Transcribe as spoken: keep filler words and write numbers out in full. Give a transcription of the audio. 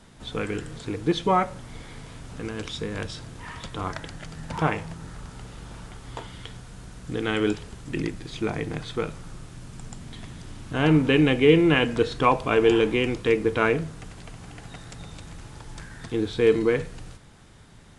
So I will select this one and I'll say as start time. Then I will delete this line as well. And then again at the stop I will again take the time in the same way.